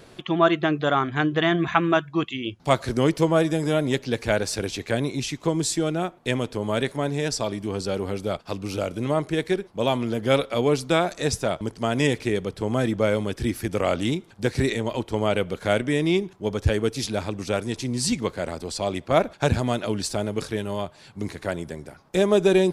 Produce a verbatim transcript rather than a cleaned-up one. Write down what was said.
تۆماری دەنگدەران هەندرێن محەممەد گوتی پاکردنەوەی تۆماری دەنگدەران یەک لە کارە سەرچەکانی ئیشی کۆمیسیۆنە. ئێمە تۆمارێکمان هەیە ساڵی دوو هەزار و هەژدە هەڵبژاردنمان پێکرد، بەڵام لەگەر ئەوەشدا ئێستا متمانەیەک هەیە بە تۆماری بایۆمەتری فیدرالی دەکرێت ئێمە ئەو تۆمارە بەکاربێنین و بە تایبەتیش لە هەڵبژاردنێکی نزیک بەکارهاتەوە ساڵی پار هەر هەمان ئەو لیستانە بخرێنەوە بنکەکانی دەنگدان. ئێمە دەرێن